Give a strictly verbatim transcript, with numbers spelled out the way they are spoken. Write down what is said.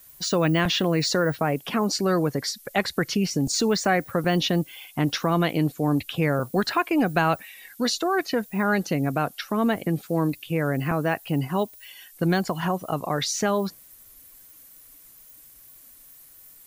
So a nationally certified counselor with ex- expertise in suicide prevention and trauma-informed care. We're talking about restorative parenting, about trauma-informed care and how that can help the mental health of ourselves